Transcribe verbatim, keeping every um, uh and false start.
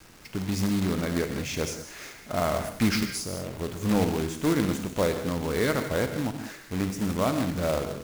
что без нее, наверное, сейчас а, впишутся вот в новую историю, наступает новая эра, поэтому Валентин Иванович, да,